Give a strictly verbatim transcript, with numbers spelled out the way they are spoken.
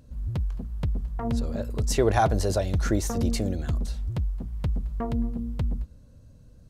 So uh, let's hear what happens as I increase the detune amount.